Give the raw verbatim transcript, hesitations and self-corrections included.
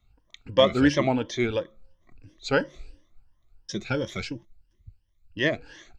But the official. reason I wanted to like, sorry, said how official? Yeah,